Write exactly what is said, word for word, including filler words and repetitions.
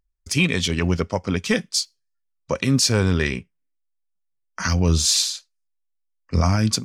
teenager, you're with the popular kids. But internally, I was lied to